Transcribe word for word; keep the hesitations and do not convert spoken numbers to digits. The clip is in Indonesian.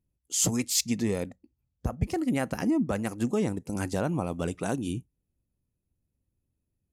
switch gitu ya. Tapi kan kenyataannya banyak juga yang di tengah jalan malah balik lagi.